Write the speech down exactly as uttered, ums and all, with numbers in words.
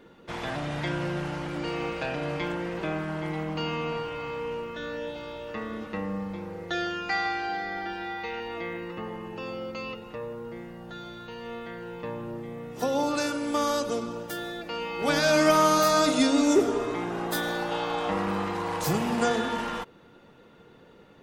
Tonight